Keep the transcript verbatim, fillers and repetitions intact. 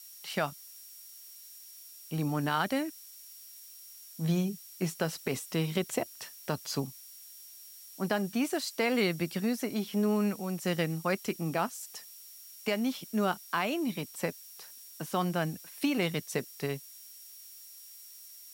Tja, Limonade, wie ist das beste Rezept dazu? Und an dieser Stelle begrüße ich nun unseren heutigen Gast, der nicht nur ein Rezept, sondern viele Rezepte